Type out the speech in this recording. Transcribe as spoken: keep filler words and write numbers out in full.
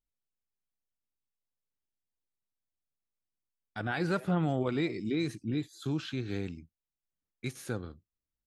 انا عايز افهم هو ليه ليه ليه السوشي غالي؟ ايه السبب؟